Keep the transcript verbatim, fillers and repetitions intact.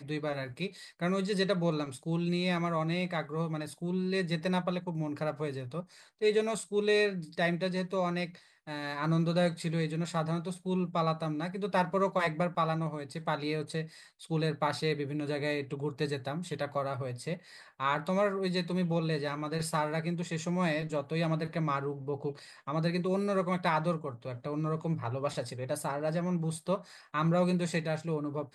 দুইবার আর কি। কারণ ওই যে যেটা বললাম, স্কুল নিয়ে আমার অনেক আগ্রহ, মানে স্কুলে যেতে না পারলে খুব মন খারাপ হয়ে যেত। তো এই জন্য স্কুলের টাইমটা যেহেতু অনেক আহ, আনন্দদায়ক ছিল, এই জন্য সাধারণত স্কুল পালাতাম না, কিন্তু তারপরেও কয়েকবার পালানো হয়েছে, পালিয়ে হচ্ছে স্কুলের পাশে বিভিন্ন জায়গায় একটু ঘুরতে যেতাম, সেটা করা হয়েছে। আর তোমার ওই যে তুমি বললে যে আমাদের স্যাররা কিন্তু সে সময়ে যতই আমাদেরকে মারুক বকুক, আমাদের কিন্তু অন্যরকম একটা আদর করতো, একটা অন্যরকম ভালোবাসা ছিল, এটা স্যাররা যেমন বুঝতো, আমরাও কিন্তু সেটা আসলে অনুভব